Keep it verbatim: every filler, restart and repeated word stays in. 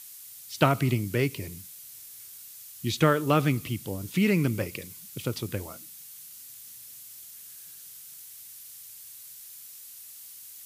stop eating bacon. You start loving people and feeding them bacon, if that's what they want.